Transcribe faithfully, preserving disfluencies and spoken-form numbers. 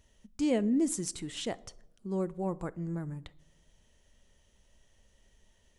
"Dear Missus Touchett," Lord Warburton murmured.